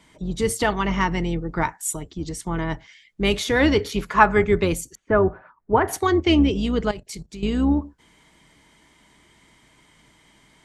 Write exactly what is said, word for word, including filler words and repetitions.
You just don't want to have any regrets. Like, you just want to make sure that you've covered your bases. So what's one thing that you would like to do